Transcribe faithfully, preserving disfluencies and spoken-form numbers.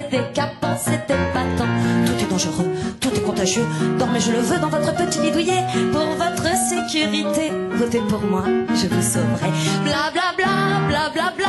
C'était capant, c'était battant. Tout est dangereux, tout est contagieux. Dormez, je le veux, dans votre petit lit douillet. Pour votre sécurité, votez pour moi, je vous sauverai. Bla bla bla, bla bla bla.